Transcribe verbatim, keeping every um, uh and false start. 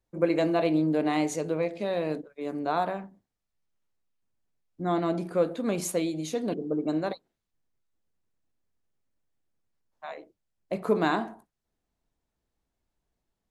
Volevi andare in Indonesia, dov'è che dovevi andare? No, no, dico, tu mi stai dicendo che volevi andare in Thai. E com'è?